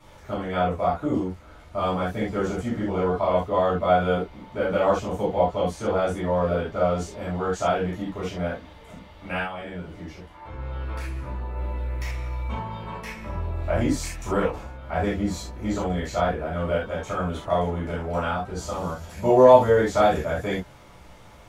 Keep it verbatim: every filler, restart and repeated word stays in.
coming out of Baku. Um, I think there's a few people that were caught off guard by the that, that Arsenal Football Club still has the aura that it does, and we're excited to keep pushing that now and into the future. Uh, he's thrilled. I think he's he's only excited. I know that that term has probably been worn out this summer, but we're all very excited. I think